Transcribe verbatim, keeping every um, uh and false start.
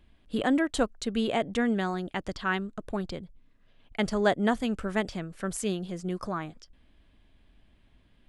He undertook to be at Durnmelling at the time appointed, and to let nothing prevent him from seeing his new client.